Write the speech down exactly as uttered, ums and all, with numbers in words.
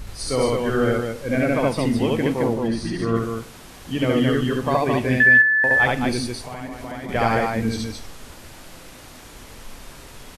So if you're an N F L team looking for a receiver, you know, you're, you're probably thinking, oh, I can just find a guy in this